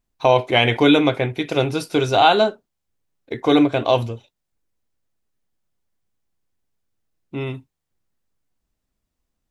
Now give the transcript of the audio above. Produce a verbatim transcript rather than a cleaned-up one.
هو يعني كل ما كان في ترانزستورز اعلى كل ما كان افضل. امم.